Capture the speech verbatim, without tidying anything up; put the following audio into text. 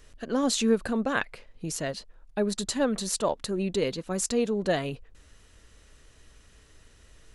"At last you have come back," he said. "I was determined to stop till you did if I stayed all day."